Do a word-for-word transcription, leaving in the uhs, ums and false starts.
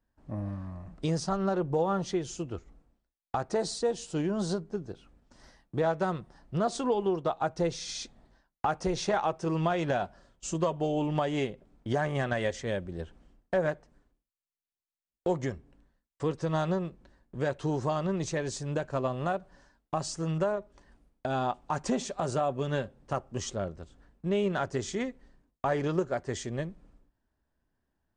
Hmm. İnsanları boğan şey sudur. Ateşse suyun zıddıdır. Bir adam nasıl olur da ateş ateşe atılmayla suda boğulmayı yan yana yaşayabilir? Evet, o gün fırtınanın ve tufanın içerisinde kalanlar aslında e, ateş azabını tatmışlardır. Neyin ateşi? Ayrılık ateşinin,